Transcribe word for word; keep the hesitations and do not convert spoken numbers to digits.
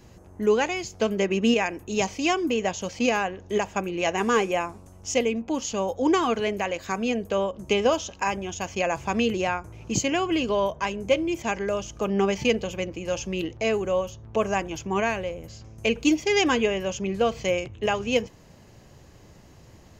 lugares donde vivían y hacían vida social la familia de Amaya. Se le impuso una orden de alejamiento de dos años hacia la familia y se le obligó a indemnizarlos con novecientos veintidós mil euros por daños morales. El quince de mayo de dos mil doce, la audiencia